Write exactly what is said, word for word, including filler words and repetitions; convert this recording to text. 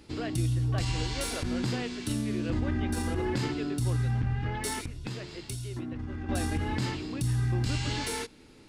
В радиусе ста километров рождается четыре работника правоохранительных органов. Чтобы избежать эпидемии так называемой синей чумы, был выпущен